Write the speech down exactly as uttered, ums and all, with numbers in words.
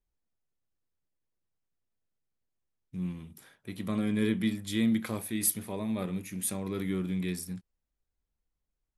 Hmm. Peki bana önerebileceğin bir kahve ismi falan var mı? Çünkü sen oraları gördün, gezdin.